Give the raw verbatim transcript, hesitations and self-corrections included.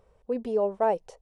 We be all right.